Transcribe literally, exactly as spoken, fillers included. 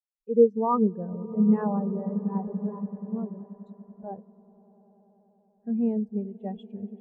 It is long ago, and now I wear that exact moment, but—" Her hands made a gesture.